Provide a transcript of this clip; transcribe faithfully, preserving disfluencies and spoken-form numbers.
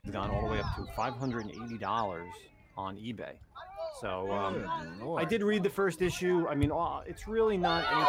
It's gone all the way up to five hundred eighty dollars on eBay. So um, I did read the first issue. I mean, it's really not anything